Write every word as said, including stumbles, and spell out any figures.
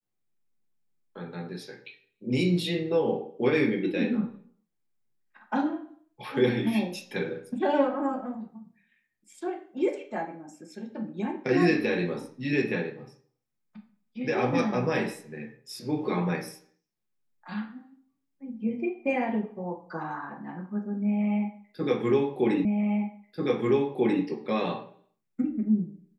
あ、何でしたっけ。人参の親指みたいな、うんうん。ああ、親指ってはい。言ったらなんですか。うんうんうんうん。それ、茹でてありますそれとも焼いあ、てある茹でてあります。もの？茹でてあります。で、茹で甘、甘いでなんだ。すね。すごく甘いです。ああ、茹でてある方か。なるほどね。とか、ブロッコリー、ね。とか、ブロッコリーとか、うんうん。